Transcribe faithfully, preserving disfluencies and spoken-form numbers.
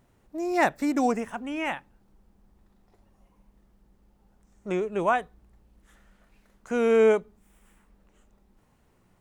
เนี่ยพี่ดูสิครับเนี่ยหรือหรือว่าคือ